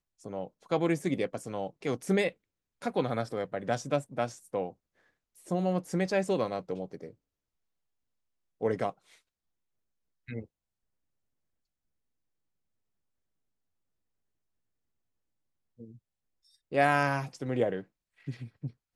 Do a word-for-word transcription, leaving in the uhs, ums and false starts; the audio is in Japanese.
その深掘りすぎて、やっぱその結構詰め、過去の話とかやっぱり出し出す、出すと、そのまま詰めちゃいそうだなって思ってて、俺が。うん。うん。いやー、ちょっと無理ある。